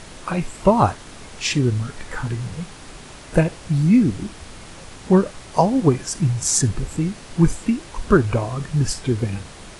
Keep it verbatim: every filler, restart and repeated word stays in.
I thought, she remarked cuttingly, that you were always in sympathy with the upper dog, Mister Van